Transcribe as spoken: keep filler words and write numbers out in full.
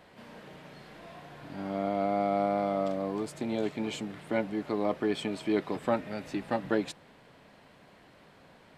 Uh, list any other condition to prevent vehicle operation of this vehicle. Front, let's see, front brakes.